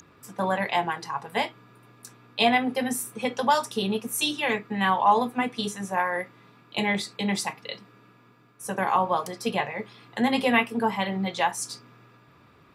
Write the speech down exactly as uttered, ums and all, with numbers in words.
with the letter M on top of it. And I'm going to hit the weld key, and you can see here now all of my pieces are inter intersected. So they're all welded together. And then again, I can go ahead and adjust